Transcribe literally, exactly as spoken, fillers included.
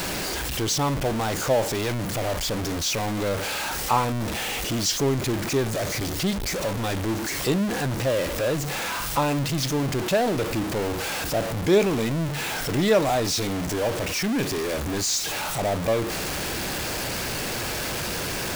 to sample my coffee and perhaps something stronger, and he's going to give a critique of my book in Imperative, and he's going to tell the people that Berlin, realizing the opportunity of this, are about